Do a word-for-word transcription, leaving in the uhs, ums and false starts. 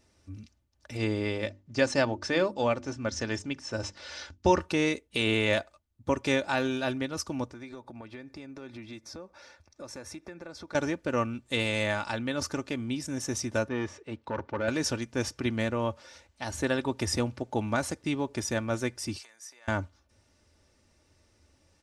eh, ya sea boxeo o artes marciales mixtas, porque, eh, porque al, al menos como te digo, como yo entiendo el jiu-jitsu, o sea, sí tendrá su cardio, pero n- eh, al menos creo que mis necesidades eh, corporales ahorita es primero hacer algo que sea un poco más activo, que sea más de exigencia